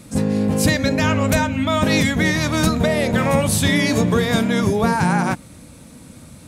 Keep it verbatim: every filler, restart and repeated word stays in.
Take me down to that muddy river bank and I'll save a brand new wife.